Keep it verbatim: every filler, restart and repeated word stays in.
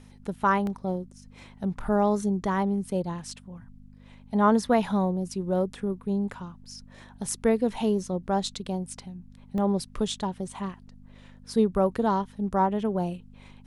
the fine clothes, and pearls and diamonds they'd asked for. And on his way home, as he rode through a green copse, a sprig of hazel brushed against him and almost pushed off his hat. So he broke it off and brought it away,